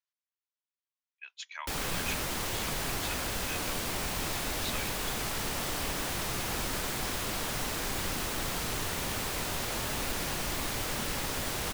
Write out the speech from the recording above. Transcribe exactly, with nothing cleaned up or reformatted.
its calculation.